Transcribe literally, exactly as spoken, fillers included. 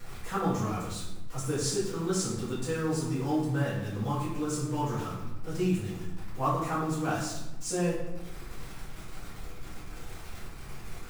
Camel drivers, as they sit and listen to the tales of the old men in the marketplace of Bodrahan at evening, while the camels rest, say,